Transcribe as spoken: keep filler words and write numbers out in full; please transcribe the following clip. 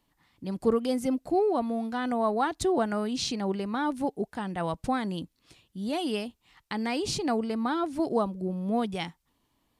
Ni mkurugenzi mkuu wa muungano wa watu wanaoishi na ulemavu ukanda wa Pwani. Yeye anaishi na ulemavu wa mguu mmoja.